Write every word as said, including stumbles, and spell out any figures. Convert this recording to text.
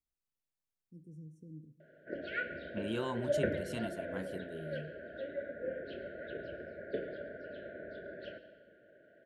Me dio mucha impresión esa imagen de,